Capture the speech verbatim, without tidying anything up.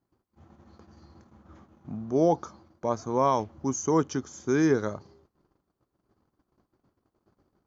Бог послал кусочек сыра.